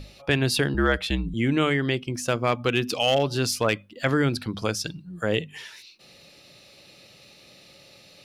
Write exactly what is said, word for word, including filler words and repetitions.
in a certain direction. You know you're making stuff up, but it's all just like everyone's complicit, right?